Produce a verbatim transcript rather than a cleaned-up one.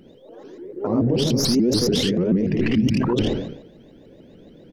Ambos han sido especialmente críticos.